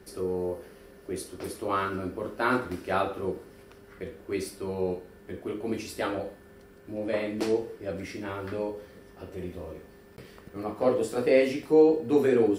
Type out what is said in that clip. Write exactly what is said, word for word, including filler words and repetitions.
Questo, questo, questo anno è importante, più che altro per, questo, per quel, come ci stiamo muovendo e avvicinando al territorio. È un accordo strategico doveroso.